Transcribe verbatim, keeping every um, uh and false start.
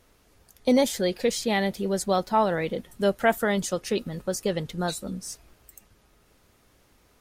Initially, Christianity was well tolerated, though preferential treatment was given to Muslims.